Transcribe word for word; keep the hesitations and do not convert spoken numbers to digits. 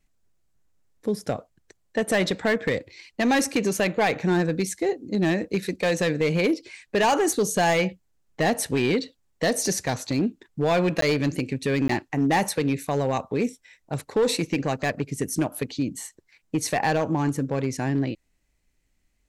Full stop. That's age appropriate. Now, most kids will say, great, can I have a biscuit? You know, if it goes over their head. But others will say, that's weird. That's disgusting. Why would they even think of doing that? And that's when you follow up with, of course you think like that because it's not for kids. It's for adult minds and bodies only.